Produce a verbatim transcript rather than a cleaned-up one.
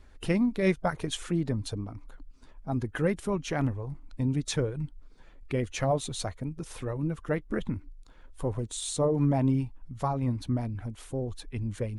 King gave back his freedom to Monk, and the grateful general, in return, gave Charles the Second the throne of Great Britain, for which so many valiant men had fought in vain.